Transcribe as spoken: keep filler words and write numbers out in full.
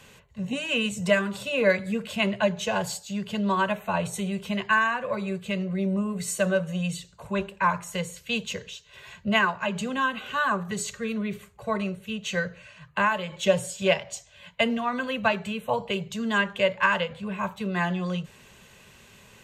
These down here, you can adjust, you can modify, so you can add or you can remove some of these quick access features. Now, I do not have the screen recording feature added just yet. And normally by default, they do not get added. You have to manually